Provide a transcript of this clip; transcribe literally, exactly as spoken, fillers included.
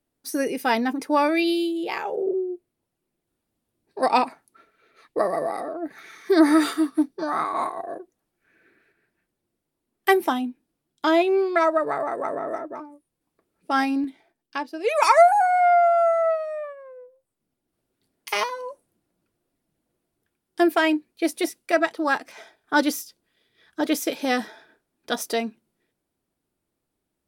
Absolutely fine, nothing to worry. Ow. Rawr. Rawr, rawr, rawr. I'm fine. I'm rawr, rawr, rawr, rawr, rawr, rawr. Fine. Absolutely. Rawr. Ow. I'm fine. Just just go back to work. I'll just I'll just sit here dusting.